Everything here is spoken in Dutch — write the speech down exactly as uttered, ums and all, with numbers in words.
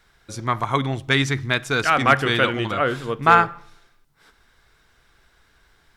Zeg maar, we houden ons bezig met uh, spirituele onderwerpen. Ja, maakt ook verder niet uit. Wat, maar... Uh...